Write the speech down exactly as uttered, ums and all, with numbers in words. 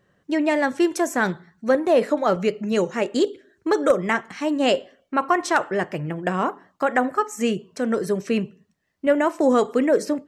Nhiều nhà làm phim cho rằng vấn đề không ở việc nhiều hay ít, mức độ nặng hay nhẹ, mà quan trọng là cảnh nóng đó có đóng góp gì cho nội dung phim. Nếu nó phù hợp với nội dung